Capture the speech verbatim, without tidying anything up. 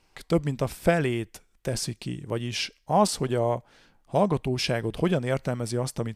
több mint a felét teszi ki. Vagyis az, hogy a hallgatóságot hogyan értelmezi azt, amit